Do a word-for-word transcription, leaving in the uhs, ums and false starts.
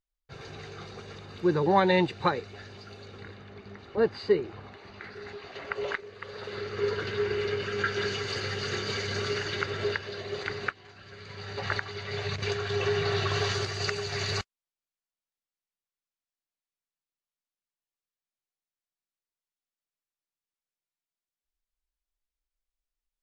with a one inch pipe. Let's see.